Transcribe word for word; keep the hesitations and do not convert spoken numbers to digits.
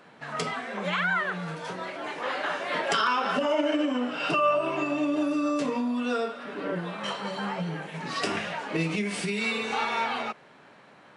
Yeah. I won't hold up, make you feel